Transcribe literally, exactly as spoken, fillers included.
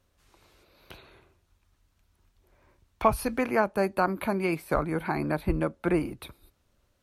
Posibiliadau damcaniaethol yw'r rhain ar hyn o bryd.